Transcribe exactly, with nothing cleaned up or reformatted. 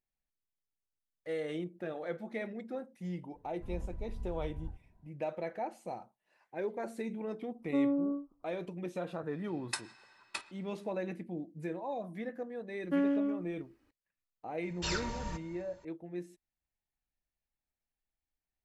É, então, é porque é muito antigo. Aí tem essa questão aí de, de dar para caçar. Aí eu cacei durante um tempo, aí eu comecei a achar tedioso. E meus colegas, tipo, dizendo, ó, vira caminhoneiro, vira caminhoneiro. Aí no mesmo dia eu comecei.